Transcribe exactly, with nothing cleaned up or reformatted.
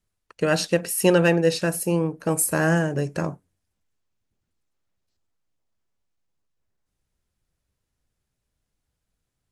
Porque eu acho que a piscina vai me deixar assim, cansada e tal.